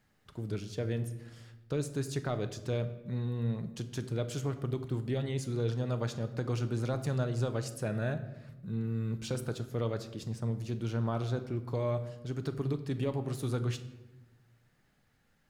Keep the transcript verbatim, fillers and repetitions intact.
do życia, więc to jest, to jest ciekawe, czy, te, mm, czy, czy ta przyszłość produktów bio nie jest uzależniona właśnie od tego, żeby zracjonalizować cenę, mm, przestać oferować jakieś niesamowicie duże marże, tylko żeby te produkty bio po prostu zagościły